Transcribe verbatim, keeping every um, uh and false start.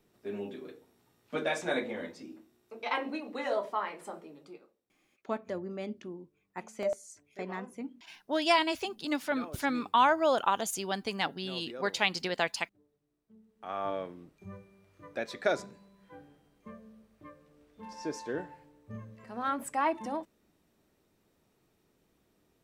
then we'll do it. But that's not a guarantee. And we will find something to do. Support the women to access financing. Well, yeah, and I think, you know, from, no, from our role at Odyssey, one thing that we no, were trying to do with our tech... Um, that's your cousin. Sister. Come on, Skype, don't...